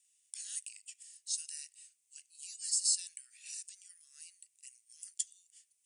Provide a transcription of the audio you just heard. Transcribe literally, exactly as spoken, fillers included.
package so that what you as a sender have in your mind and want to